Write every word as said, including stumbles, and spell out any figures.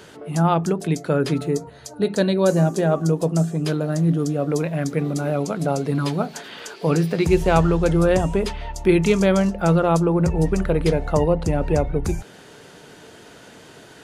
यहाँ आप लोग क्लिक कर दीजिए। क्लिक करने के बाद यहाँ पे आप लोग अपना फिंगर लगाएंगे, जो भी आप लोगों ने एम पिन बनाया होगा डाल देना होगा। और इस तरीके से आप लोग का जो है यहाँ पे पेटीएम पेमेंट अगर आप लोगों ने ओपन करके रखा होगा तो यहाँ पे आप लोग की